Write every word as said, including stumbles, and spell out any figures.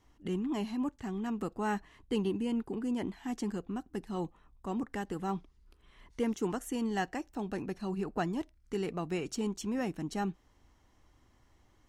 Đến ngày hai mươi mốt tháng năm vừa qua, tỉnh Điện Biên cũng ghi nhận hai trường hợp mắc bạch hầu, có một ca tử vong. Tiêm chủng vaccine là cách phòng bệnh bạch hầu hiệu quả nhất, tỷ lệ bảo vệ trên chín mươi bảy phần trăm.